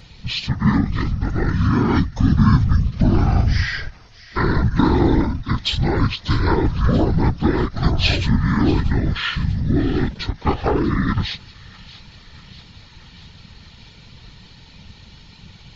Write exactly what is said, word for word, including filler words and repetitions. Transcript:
Studio Agenda. Yeah, good evening, Brass. And, uh, it's nice to have you on the back in studio. I know she, uh, took a hiatus.